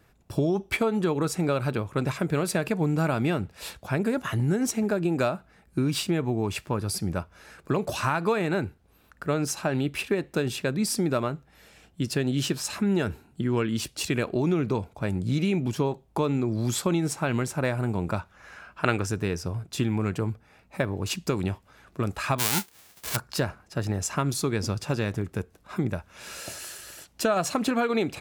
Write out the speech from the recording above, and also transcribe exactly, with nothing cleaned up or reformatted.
보편적으로 생각을 하죠. 그런데 한편으로 생각해 본다라면 과연 그게 맞는 생각인가 의심해보고 싶어졌습니다. 물론 과거에는 그런 삶이 필요했던 시간도 있습니다만 이천이십삼 년 유월 이십칠일의 오늘도 과연 일이 무조건 우선인 삶을 살아야 하는 건가 하는 것에 대해서 질문을 좀 해보고 싶더군요. 물론 답은 각자 자신의 삶 속에서 찾아야 될 듯 합니다. 자, 삼칠팔구 님